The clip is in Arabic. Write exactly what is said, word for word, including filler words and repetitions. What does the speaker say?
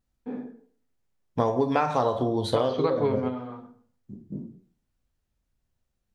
موجود معك على طول لا، سواء. صوتك ما